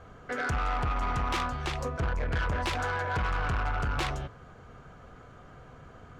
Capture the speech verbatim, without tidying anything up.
Otra que me abrazara.